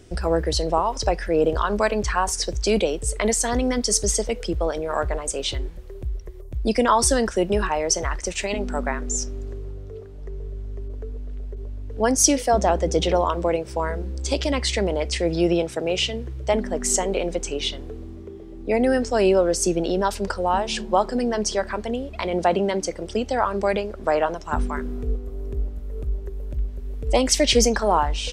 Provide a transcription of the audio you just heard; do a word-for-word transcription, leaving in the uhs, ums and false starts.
coworkers involved by creating onboarding tasks with due dates and assigning them to specific people in your organization. You can also include new hires in active training programs. Once you've filled out the digital onboarding form, take an extra minute to review the information, then click Send Invitation. Your new employee will receive an email from Collage welcoming them to your company and inviting them to complete their onboarding right on the platform. Thanks for choosing Collage.